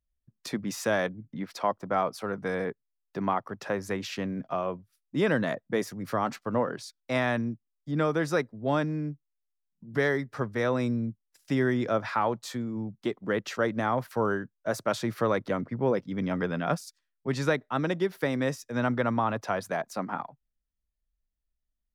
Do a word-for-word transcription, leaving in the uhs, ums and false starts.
to be said. You've talked about sort of the democratization of the internet, basically, for entrepreneurs. And, you know, there's like one very prevailing theory of how to get rich right now for, especially for like young people, like even younger than us, which is like, I'm going to get famous and then I'm going to monetize that somehow.